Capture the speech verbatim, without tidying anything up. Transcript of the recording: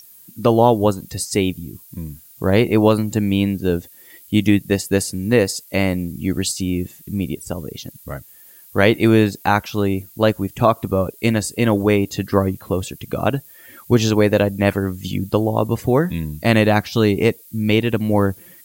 the law wasn't to save you, mm. right? It wasn't a means of you do this, this, and this, and you receive immediate salvation. Right. Right? It was actually, like we've talked about, in a, in a way to draw you closer to God, which is a way that I'd never viewed the law before. Mm. And it actually, it made it a more